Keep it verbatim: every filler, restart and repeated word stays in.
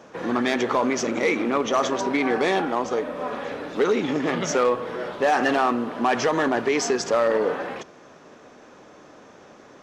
When my manager called me saying, hey, you know, Josh wants to be in your band, and I was like, really? And so, yeah, and then um, my drummer and my bassist are